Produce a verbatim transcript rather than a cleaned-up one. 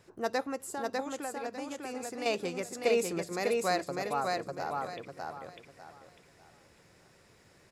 Να το έχουμε σαν μπούσουλα δηλαδή για την συνέχεια, για τις κρίσιμες μέρες που έρχονται αύριο.